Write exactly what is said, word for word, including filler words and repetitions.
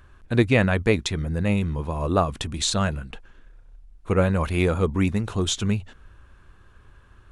and again I begged him in the name of our love to be silent. Could I not hear her breathing close to me?